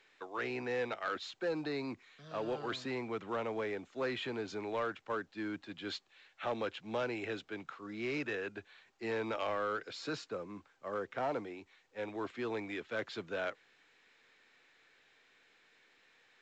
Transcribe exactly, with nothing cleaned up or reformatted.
rein in our spending. Uh, what we're seeing with runaway inflation is in large part due to just how much money has been created in our system, our economy, and we're feeling the effects of that.